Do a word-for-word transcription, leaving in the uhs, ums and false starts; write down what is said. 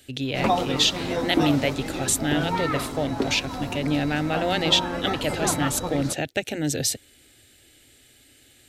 és nem mindegyik használható, de fontosak neked nyilvánvalóan, és amiket használsz koncerteken, az össze